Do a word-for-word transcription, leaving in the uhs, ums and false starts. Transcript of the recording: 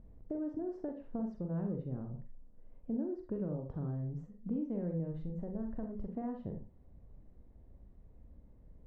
There was no such fuss when I was young. In those good old times, these airy notions had not come into fashion.